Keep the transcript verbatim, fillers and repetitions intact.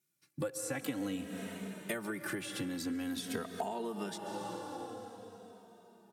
But secondly, every Christian is a minister. All of us